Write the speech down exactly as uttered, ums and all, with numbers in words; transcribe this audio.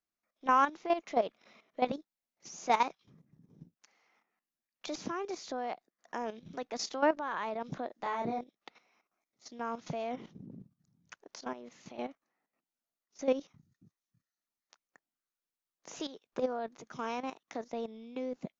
Non-fair trade. Ready, set. Just find a store, um, like a store-bought item, put that in. It's non-fair. It's not even fair. See? See, they will decline it because they knew that